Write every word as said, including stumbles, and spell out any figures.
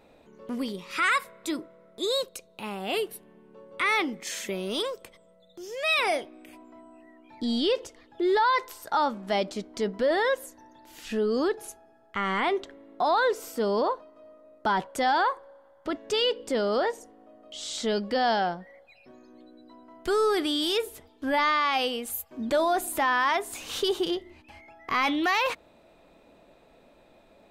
We have to eat eggs and drink milk. Eat lots of vegetables, fruits, and also butter, potatoes, sugar. Puris, rice, dosas, and my